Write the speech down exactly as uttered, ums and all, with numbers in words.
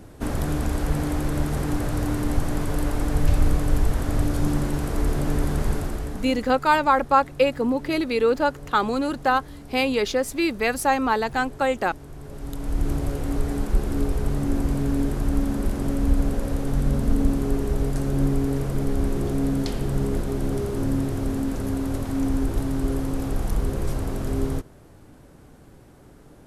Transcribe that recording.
दीर्घकाळ वाडपाक एक मुखेल विरोधक थांबून उरता हें यशस्वी वेवसाय मालकांक कळटा.